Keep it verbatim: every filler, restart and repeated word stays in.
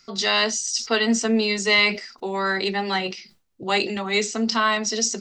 just put in some music or even like white noise sometimes. It just